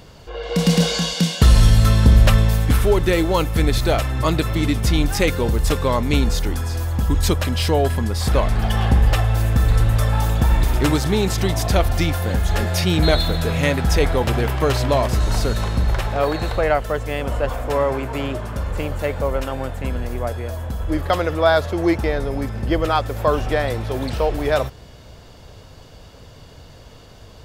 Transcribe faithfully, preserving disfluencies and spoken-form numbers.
Before day one finished up, undefeated Team Takeover took on Mean Streets, who took control from the start. It was Mean Streets' tough defense and team effort that handed Takeover their first loss at the circuit. Uh, we just played our first game in session four. We beat Team Takeover, the number one team in the E Y B L. We've come into the last two weekends and we've given out the first game, so we thought we had a